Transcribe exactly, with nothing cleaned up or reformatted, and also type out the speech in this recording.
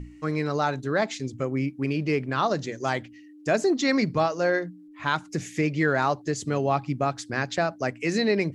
going in a lot of directions, but we we need to acknowledge it. Like, doesn't Jimmy Butler have to figure out this Milwaukee Bucks matchup? Like, isn't it